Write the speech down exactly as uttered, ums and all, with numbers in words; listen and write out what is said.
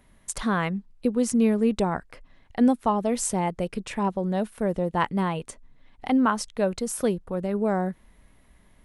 This time, it was nearly dark, and the father said they could travel no further that night, and must go to sleep where they were.